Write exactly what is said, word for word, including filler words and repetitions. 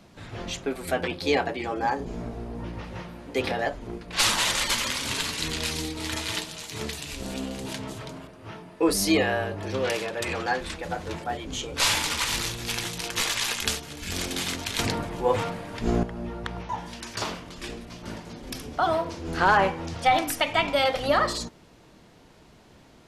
Je peux vous fabriquer en papier journal des crevettes. Aussi, euh, toujours avec un papier journal, je suis capable de faire des chiens. Wow. Bonjour. Hi. J'arrive du spectacle de brioche.